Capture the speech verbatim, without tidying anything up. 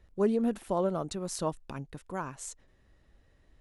William had fallen onto a soft bank of grass.